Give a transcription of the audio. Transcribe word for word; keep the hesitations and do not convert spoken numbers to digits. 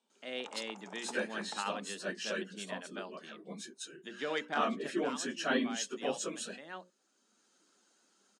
A A Division One colleges and seventeen N F L like teams. The Joey Pouch um, if you want to change the bottom, so